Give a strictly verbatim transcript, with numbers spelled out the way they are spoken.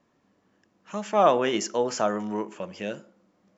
how far away is Old Sarum Road from here